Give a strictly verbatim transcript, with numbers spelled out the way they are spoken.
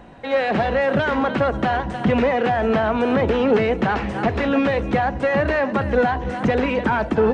ये हरे राम तोता कि मेरा नाम नहीं लेता, दिल में क्या तेरे बदला, चली आ तू